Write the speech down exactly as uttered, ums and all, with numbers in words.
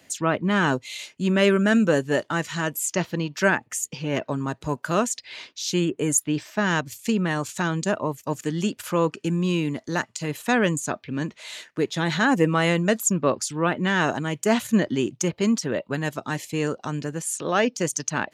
right now. You may remember that I've had Stephanie Drax here on my podcast. She is the fab female founder of, of the Leapfrog Immune Lactoferrin supplement, which I have in my own medicine box right now. And I definitely dip into it whenever I feel under the slightest attack